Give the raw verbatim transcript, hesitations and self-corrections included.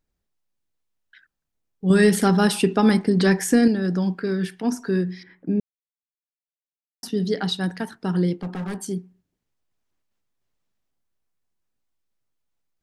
Ouais, ça va, je suis pas Michael Jackson, euh, donc euh, je pense que mm, suivi H vingt-quatre par les paparazzi.